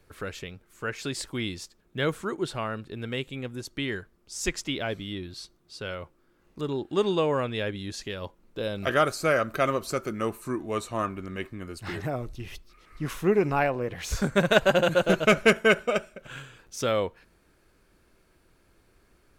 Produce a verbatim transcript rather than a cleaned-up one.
Refreshing. Freshly squeezed. No fruit was harmed in the making of this beer. sixty I B Us. So, little little lower on the I B U scale than... I gotta say, I'm kind of upset that no fruit was harmed in the making of this beer. I know, you, you fruit annihilators. So,